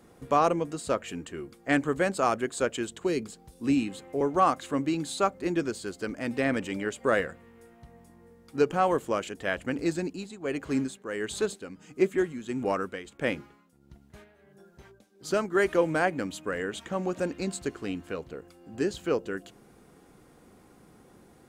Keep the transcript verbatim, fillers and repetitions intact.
bottom of the suction tube and prevents objects such as twigs, leaves, or rocks from being sucked into the system and damaging your sprayer. The Power Flush attachment is an easy way to clean the sprayer system if you're using water-based paint. Some Graco Magnum sprayers come with an InstaClean filter. This filter